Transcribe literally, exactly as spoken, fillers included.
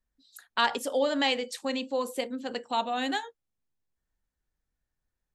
Uh, it's automated twenty-four seven for the club owner.